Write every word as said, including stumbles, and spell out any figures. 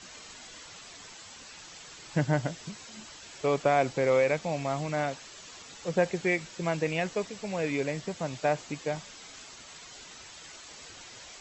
Total, pero era como más una, o sea, que se, se mantenía el toque como de violencia fantástica.